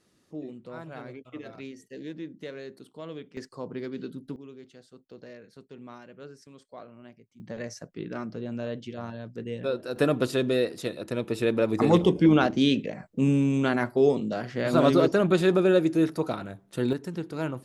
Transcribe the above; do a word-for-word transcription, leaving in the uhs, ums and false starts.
Sì, Punto, anche fra, che vita allora, triste. Io ti, ti avrei detto squalo perché scopri, capito, tutto quello che c'è sotto, terra, sotto il mare, però se sei uno squalo non è che ti interessa più di tanto di andare a girare, a vedere. a te non piacerebbe, cioè, a te non piacerebbe la vita Ma di... molto più una tigre, un'anaconda, cioè, So, una ma di tu- a te queste- non piacerebbe avere la vita del tuo cane? Cioè, il lettente del tuo cane non